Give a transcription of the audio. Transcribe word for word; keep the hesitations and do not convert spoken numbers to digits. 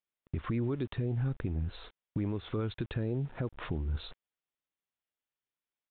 If we would attain happiness, we must first attain helpfulness.